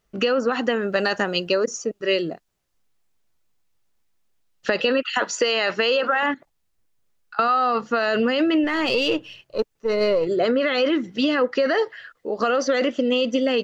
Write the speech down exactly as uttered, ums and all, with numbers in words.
متجوز واحدة من بناتها، متجوز سندريلا. فكانت حبساها فهي بقى. اه فالمهم انها ايه ات... الامير عرف بيها وكده، وخلاص، وعرف ان هي دي اللي